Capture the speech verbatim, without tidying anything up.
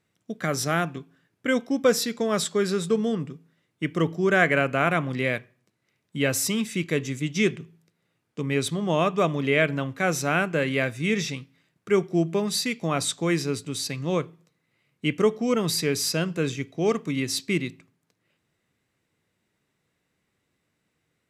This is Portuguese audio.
O casado preocupa-se com as coisas do mundo e procura agradar a mulher, e assim fica dividido. Do mesmo modo, a mulher não casada e a virgem preocupam-se com as coisas do Senhor e procuram ser santas de corpo e espírito.